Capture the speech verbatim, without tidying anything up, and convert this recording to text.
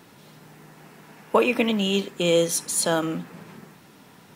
What you're going to need is some